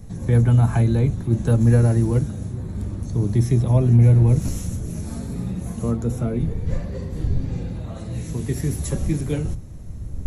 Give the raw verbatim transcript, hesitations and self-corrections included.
We have done a highlight with the mirror ari work. So this is all mirror work for the sari. So this is Chhattisgarh